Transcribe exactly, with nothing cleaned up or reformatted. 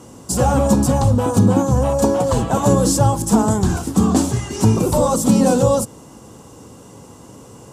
Da wo ich auftank, bevor es wieder los